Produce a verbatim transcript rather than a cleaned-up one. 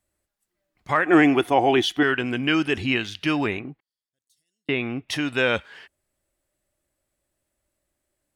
partnering with the Holy Spirit in the new that he is doing to the